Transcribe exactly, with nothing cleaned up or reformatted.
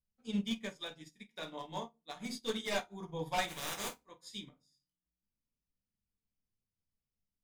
indikas la distrikta nomo, la historia urbo Vajmaro proksimas.